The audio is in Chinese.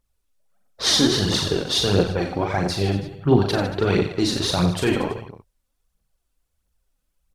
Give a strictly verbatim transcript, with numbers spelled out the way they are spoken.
四十尺是美国海军陆战队历史上最有